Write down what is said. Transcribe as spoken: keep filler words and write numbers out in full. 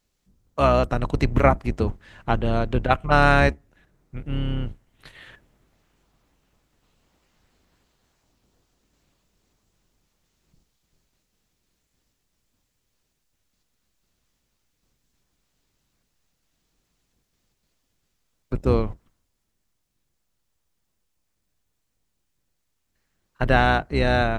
eh, tanda kutip berat gitu. Ada The Dark Knight. Mm-mm. Betul. Ada ya